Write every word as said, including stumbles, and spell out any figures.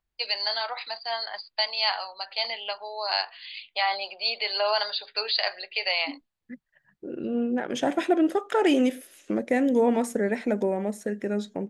ان انا اروح مثلا اسبانيا او مكان اللي هو يعني جديد، اللي هو انا ما شفتوش قبل كده يعني. لا مش عارفة، احنا بنفكر يعني في مكان جوه مصر، رحلة جوه مصر كده